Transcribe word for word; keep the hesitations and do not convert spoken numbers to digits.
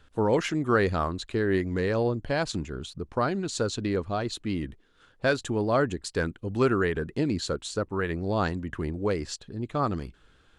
For ocean greyhounds carrying mail and passengers, the prime necessity of high speed has to a large extent obliterated any such separating line between waste and economy.